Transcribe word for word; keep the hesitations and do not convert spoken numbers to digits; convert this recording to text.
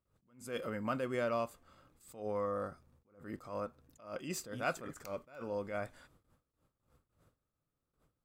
Wednesday, I mean Monday we had off for whatever you call it, uh, Easter. Easter. That's what it's called. That little guy.